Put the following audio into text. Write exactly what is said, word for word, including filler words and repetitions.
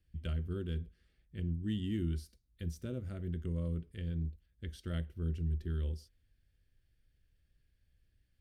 diverted and reused instead of having to go out and extract virgin materials.